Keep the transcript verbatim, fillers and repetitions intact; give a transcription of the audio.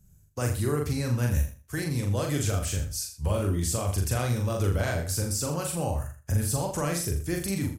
Like European linen, premium luggage options, buttery soft Italian leather bags, and so much more. And it's all priced at fifty to